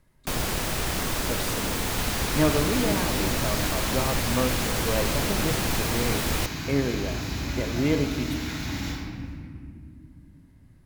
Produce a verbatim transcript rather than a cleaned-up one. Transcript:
Now, the reality of, of God's mercy and grace, I think this is the very area that really keeps